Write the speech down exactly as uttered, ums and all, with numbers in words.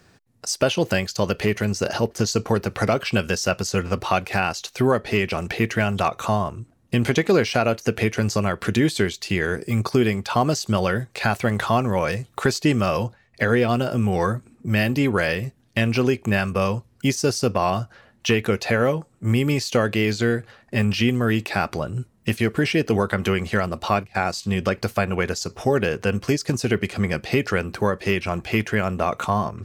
Special thanks to all the patrons that helped to support the production of this episode of the podcast through our page on patreon dot com. In particular, shout out to the patrons on our producers tier, including Thomas Miller, Catherine Conroy, Christy Moe, Ariana Amour, Mandy Ray, Angelique Nambo, Issa Sabah, Jake Otero, Mimi Stargazer, and Jean-Marie Kaplan. If you appreciate the work I'm doing here on the podcast and you'd like to find a way to support it, then please consider becoming a patron through our page on patreon dot com.